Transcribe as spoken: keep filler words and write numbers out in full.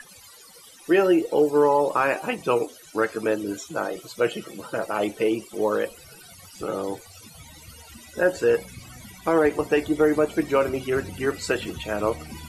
really, overall, I, I don't recommend this knife, especially for what I paid for it. So, that's it. Alright, well, thank you very much for joining me here at the Gear Obsession channel.